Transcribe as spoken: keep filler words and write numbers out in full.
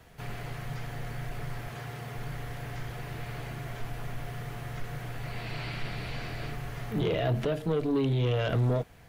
Yeah, definitely uh, a more